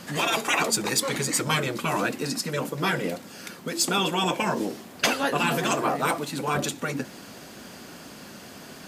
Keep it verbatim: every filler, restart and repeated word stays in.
One of the products of this, because it's ammonium chloride, is it's giving off ammonia, which smells rather horrible. I like and I forgot about that, which is why I just breathed the...